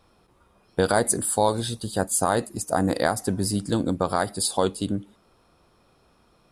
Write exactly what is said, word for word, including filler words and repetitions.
Bereits in vorgeschichtlicher Zeit ist eine erste Besiedlung im Bereich des heutigen